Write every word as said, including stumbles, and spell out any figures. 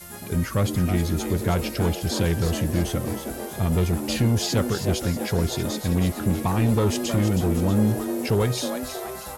and trust in Jesus with God's choice to save those who do so. Um, those are two separate, distinct choices. And when you combine those two into one choice,